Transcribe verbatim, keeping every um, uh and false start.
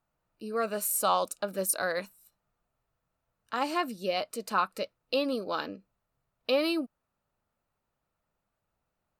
You are the salt of this earth. I have yet to talk to anyone, any